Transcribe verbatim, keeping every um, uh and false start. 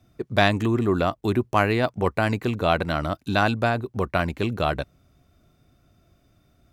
ബാംഗ്ലൂരിലുള്ള ഒരു പഴയ botanical ഗാർഡനാണ് Lalbagh botanical garden.